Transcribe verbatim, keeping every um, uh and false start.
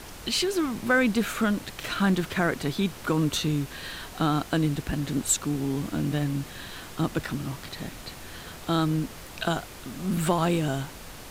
She was a very different kind of character. He'd gone to uh, an independent school and then uh, become an architect um, uh, via